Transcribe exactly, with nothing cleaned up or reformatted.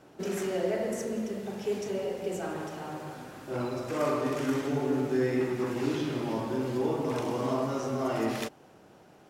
diese Lebensmittelpakete gesammelt haben. Насправді любов людей до ближнього один до одного, вона не знає.